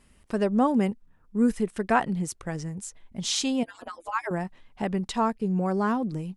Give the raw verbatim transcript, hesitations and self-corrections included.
For the moment, Ruth had forgotten his presence, and she and Aunt Elvira had been talking more loudly.